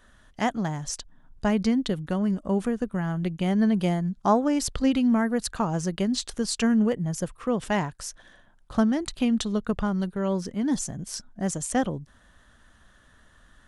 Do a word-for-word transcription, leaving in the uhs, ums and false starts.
At last, by dint of going over the ground again and again, always pleading Margaret's cause against the stern witness of cruel facts, Clement came to look upon the girl's innocence as a settled